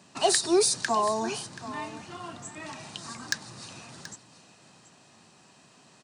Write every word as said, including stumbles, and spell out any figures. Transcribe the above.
It's useful.